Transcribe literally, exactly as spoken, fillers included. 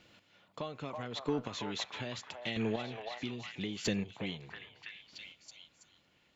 Concord Primary School, Pasir Ris Crest, and one Finlayson Green.